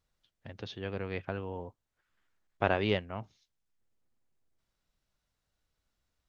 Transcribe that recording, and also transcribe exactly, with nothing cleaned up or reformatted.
Entonces yo creo que es algo para bien, ¿no?